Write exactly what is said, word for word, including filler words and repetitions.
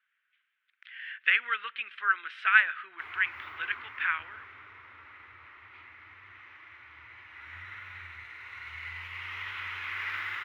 They were looking for a Messiah who would bring political power,